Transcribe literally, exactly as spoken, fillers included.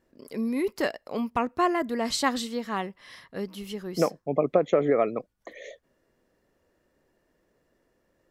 mute, on ne parle pas là de la charge virale euh, du virus. Non, on ne parle pas de charge virale, non.